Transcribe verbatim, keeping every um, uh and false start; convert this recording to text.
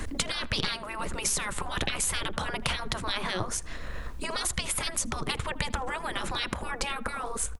Do not be angry with me, sir, for what I said upon account of my house. You must be sensible it would be the ruin of my poor dear girls.